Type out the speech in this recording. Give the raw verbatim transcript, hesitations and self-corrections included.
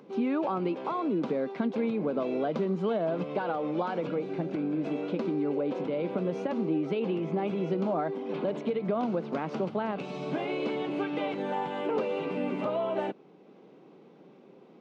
You on the all-new Bear Country, where the legends live. Got a lot of great country music kicking your way today from the seventies, eighties, nineties, and more. Let's get it going with Rascal Flatts. Praying for daylight, waiting for that.